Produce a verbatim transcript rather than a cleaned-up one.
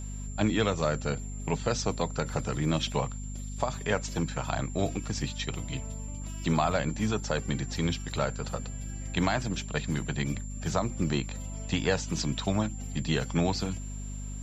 An ihrer Seite Professor Doktor Katharina Stork, Fachärztin für H N O und Gesichtschirurgie, die Maler in dieser Zeit medizinisch begleitet hat. Gemeinsam sprechen wir über den gesamten Weg, die ersten Symptome, die Diagnose,